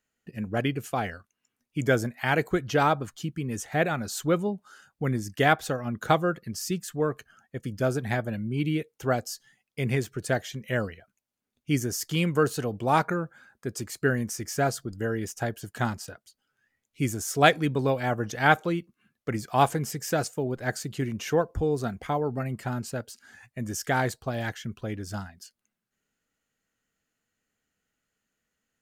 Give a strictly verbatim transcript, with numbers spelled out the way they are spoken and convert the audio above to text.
and ready to fire. He does an adequate job of keeping his head on a swivel when his gaps are uncovered and seeks work if he doesn't have an immediate threats in his protection area. He's a scheme versatile blocker that's experienced success with various types of concepts. He's a slightly below average athlete, but he's often successful with executing short pulls on power running concepts and disguised play action play designs.